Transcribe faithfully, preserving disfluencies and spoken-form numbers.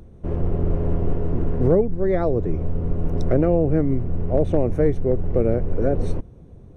Road Reality. I know him also on Facebook, but uh, that's